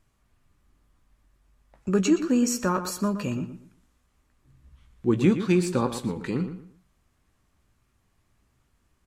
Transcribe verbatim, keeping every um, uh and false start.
Would you please stop smoking? Would you please stop smoking?